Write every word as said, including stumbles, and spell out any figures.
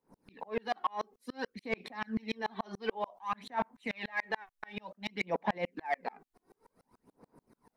O yüzden altı şey kendiliğine hazır o ahşap şeylerden yok. Ne deniyor? Paletlerden.